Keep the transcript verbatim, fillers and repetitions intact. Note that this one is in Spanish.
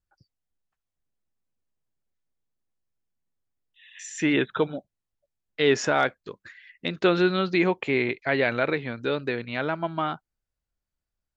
Sí, es como, exacto. Entonces nos dijo que allá en la región de donde venía la mamá,